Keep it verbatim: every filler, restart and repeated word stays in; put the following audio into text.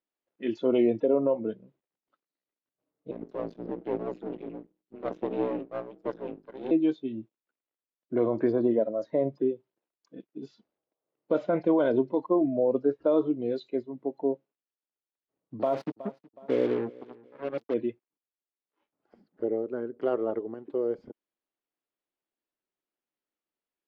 El sobreviviente era un hombre, ¿no? Y entonces empieza a surgir una serie de dinámicas entre ellos y luego empieza a llegar más gente. Eh, Es bastante buena, es un poco humor de Estados Unidos que es un poco básico, pero es una buena serie. Pero la- claro, el argumento es